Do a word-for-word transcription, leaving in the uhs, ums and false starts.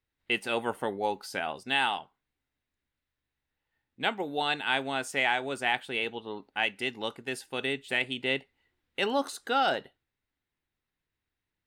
it's over for woke cells. Now, number one, I want to say I was actually able to, I did look at this footage that he did. It looks good.